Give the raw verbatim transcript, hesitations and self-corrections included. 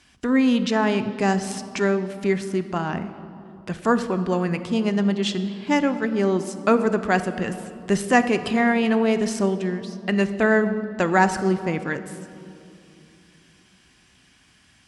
Three giant gusts drove fiercely by, the first one blowing the king and the magician head over heels over the precipice, the second carrying away the soldiers, and the third the rascally favorites.